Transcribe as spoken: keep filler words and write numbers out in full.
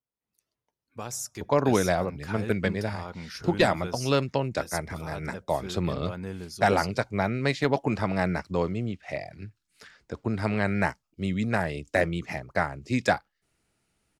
ก็รวยแล้วแบบนี้มันเป็นไปไม่ได้ทุกอย่างมันต้องเริ่มต้นจากการทำงานหนักก่อนเสมอแต่หลังจากนั้นไม่ใช่ว่าคุณทำงานหนักโดยไม่มีแผนแต่คุณทำงานหนักมีวินัยแต่มีแผนการที่จะ